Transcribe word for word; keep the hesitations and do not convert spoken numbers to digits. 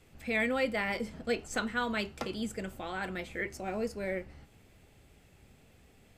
paranoid that like somehow my titty's gonna fall out of my shirt, so I always wear